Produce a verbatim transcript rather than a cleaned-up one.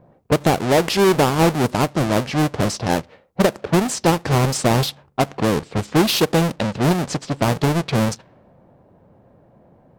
Get that luxury ride without the luxury price tag. Hit up quince.com slash upgrade for free shipping and three hundred sixty-five day returns.